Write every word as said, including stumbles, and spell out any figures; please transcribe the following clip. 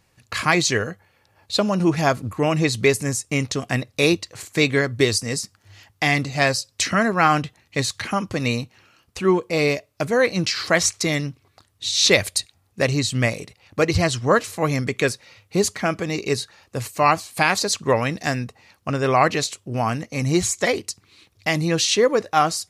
Kaiser, someone who have grown his business into an eight-figure business and has turned around his company through a, a very interesting shift that he's made. But it has worked for him because his company is the far, fastest growing and one of the largest one in his state. And he'll share with us